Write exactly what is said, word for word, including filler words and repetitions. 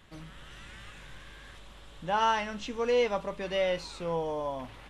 Dai, non ci voleva proprio adesso.